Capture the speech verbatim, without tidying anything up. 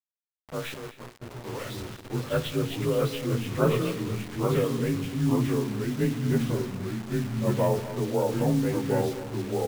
Extra stress, pressure, pressure, make you make different about the world. Don't make about the world.